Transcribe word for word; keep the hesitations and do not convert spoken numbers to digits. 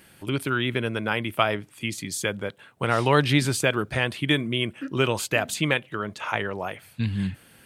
Luther, even in the ninety-five Theses, said that when our Lord Jesus said repent, he didn't mean little steps. He meant your entire life. Mm-hmm.